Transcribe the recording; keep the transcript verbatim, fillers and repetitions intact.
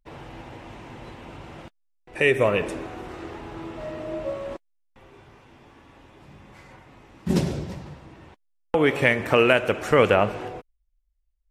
حیف on it. We can collect the product.